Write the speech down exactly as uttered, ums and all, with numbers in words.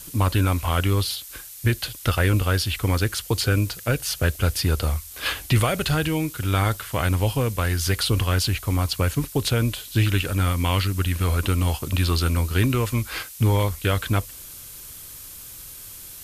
Martin Lampadius mit dreiunddreißig Komma sechs Prozent als Zweitplatzierter. Die Wahlbeteiligung lag vor einer Woche bei sechsunddreißig Komma fünfundzwanzig Prozent. Sicherlich eine Marge, über die wir heute noch in dieser Sendung reden dürfen. Nur ja knapp